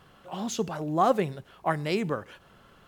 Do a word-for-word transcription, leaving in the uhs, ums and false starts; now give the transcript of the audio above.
also by loving our neighbor.